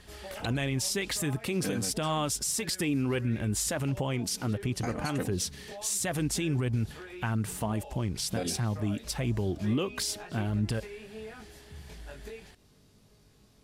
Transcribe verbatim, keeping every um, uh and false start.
And then in sixth, the Kings Lynn Stars, sixteen ridden and seven points, and the Peterborough Panthers, seventeen ridden and five points. That's how the table looks. And uh,